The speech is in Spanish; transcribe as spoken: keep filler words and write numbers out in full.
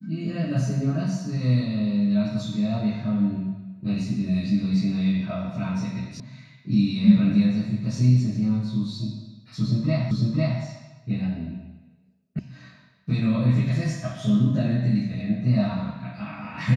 Y eh, las señoras de, de la alta sociedad viajaban en el, si- en el siglo diecinueve, viajaban a Francia, que- y eh, aprendían a hacer fricassé y se enseñaban sus, sus empleadas, sus empleadas, que eran. Pero el fricassé es absolutamente diferente a, a- a-